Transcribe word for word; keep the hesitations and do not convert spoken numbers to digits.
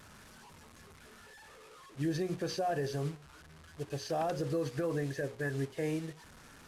Using facadism, the facades of those buildings have been retained